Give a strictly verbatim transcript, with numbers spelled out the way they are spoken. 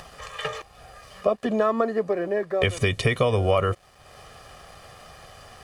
If they take all the water